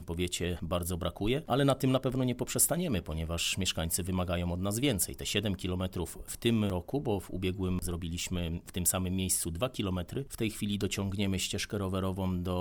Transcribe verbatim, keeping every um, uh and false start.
powiecie bardzo brakuje, ale na tym na pewno nie poprzestaniemy, ponieważ mieszkańcy wymagają od nas więcej. Te siedem kilometrów w tym roku, bo w ubiegłym zrobiliśmy w tym samym miejscu dwa kilometry, w tej chwili dociągniemy ścieżkę rowerową do